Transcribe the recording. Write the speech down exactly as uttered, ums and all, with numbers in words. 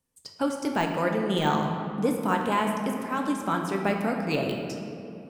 Hosted by Gordon Neal, this podcast is proudly sponsored by Procreate.